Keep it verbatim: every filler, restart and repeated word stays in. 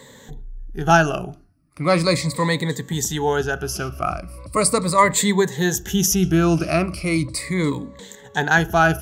Ivilo, congratulations for making it to P C Wars Episode five. First up is Archie with his P C build M K two, an i five